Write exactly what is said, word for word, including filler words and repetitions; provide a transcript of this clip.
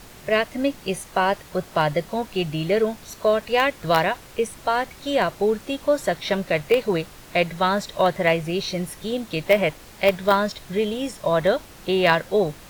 प्राथमिक इस्पात उत्पादकों के डीलरों स्कॉटयार्ड द्वारा इस्पात की आपूर्ति को सक्षम करते हुए एडवांस्ड ऑथराइजेशन स्कीम के तहत advanced release order A R O